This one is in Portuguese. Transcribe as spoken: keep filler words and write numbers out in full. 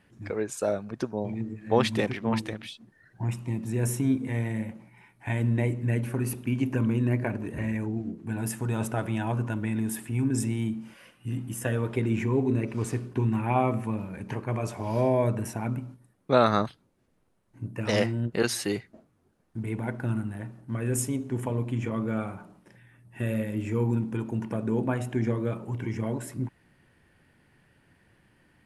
Conversar, muito bom. É Bons muito tempos, bons bom. tempos. Bons tempos. E assim, é, é, Ne- Need for Speed também, né, cara? É, o Velozes e Furiosos estava em alta também ali, os filmes, e, e, e saiu aquele jogo, né, que você tunava, eh, trocava as rodas, sabe? Aham, é, Então, eu sei. bem bacana, né? Mas assim, tu falou que joga é, jogo pelo computador, mas tu joga outros jogos.